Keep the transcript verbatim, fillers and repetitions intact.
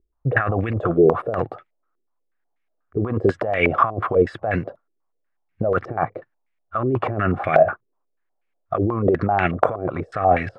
and how the winter war felt. The winter's day halfway spent. No attack, only cannon fire. A wounded man quietly sighs.